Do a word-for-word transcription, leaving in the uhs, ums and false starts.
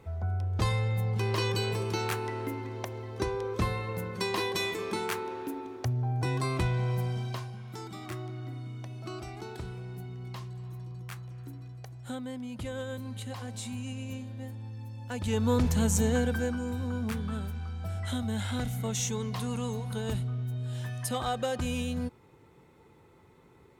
همه میگن که عجیبه اگه منتظر بمونم، همه حرفاشون دروغه تا ابد این